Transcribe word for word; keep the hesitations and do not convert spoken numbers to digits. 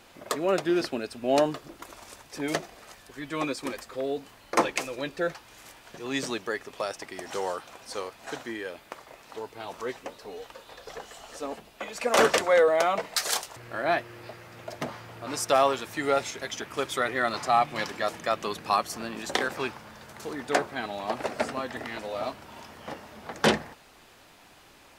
You want to do this when it's warm too. If you're doing this when it's cold, like in the winter, you'll easily break the plastic of your door. So it could be a door panel breaking tool. So you just kind of work your way around. All right. On this style, there's a few extra, extra clips right here on the top. We have got, got those pops, and then you just carefully pull your door panel off, slide your handle out.